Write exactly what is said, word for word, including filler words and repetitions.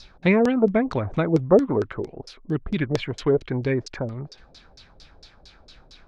I got around the bank last night with burglar tools, repeated Mister Swift in dazed tones.